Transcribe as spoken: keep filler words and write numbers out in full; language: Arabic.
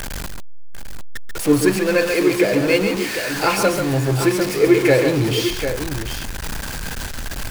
فرصتي ان انا اتقبل كالماني احسن من فرصتي اتقبل كانجلش.